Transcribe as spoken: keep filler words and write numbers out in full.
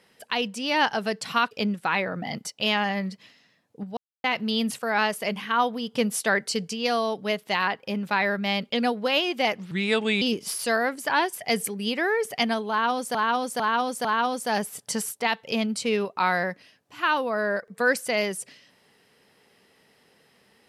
idea of a talk environment and what that means for us and how we can start to deal with that environment in a way that really serves us as leaders and allows allows allows allows us to step into our power versus